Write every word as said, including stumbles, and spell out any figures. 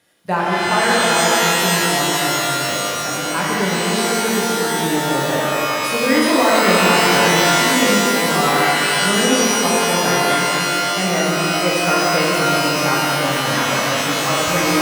that requires so there is a lot of impact learning and then it starts